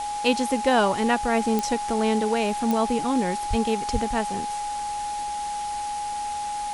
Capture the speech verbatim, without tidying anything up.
Ages ago, an uprising took the land away from wealthy owners and gave it to the peasants.